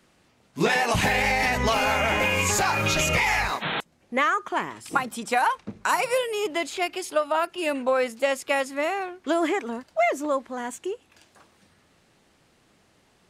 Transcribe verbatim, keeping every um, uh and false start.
Little Hitler, such a scam! Now, class. My teacher, I will need the Czechoslovakian boy's desk as well. Little Hitler, where's Little Pulaski?